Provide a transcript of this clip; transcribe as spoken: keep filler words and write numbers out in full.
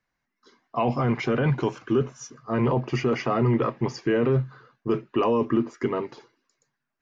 Auch ein Tscherenkow-Blitz, eine optische Erscheinung der Atmosphäre, wird Blauer Blitz genannt.